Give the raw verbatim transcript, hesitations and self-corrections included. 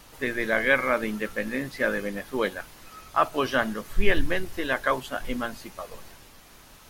de la Guerra de Independencia de Venezuela, apoyando fielmente la causa emancipadora.